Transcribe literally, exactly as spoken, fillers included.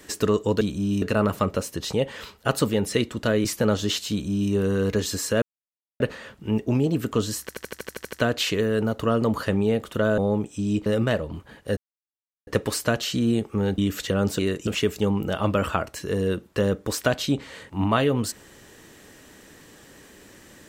i grana fantastycznie, a co więcej tutaj scenarzyści i reżyser umieli wykorzystać naturalną chemię, która i Merą. Te postaci i wcielające się w nią Amber Heard, te postaci mają